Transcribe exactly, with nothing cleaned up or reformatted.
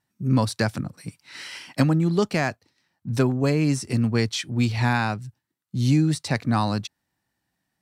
most definitely. And when you look at the ways in which we have used technology,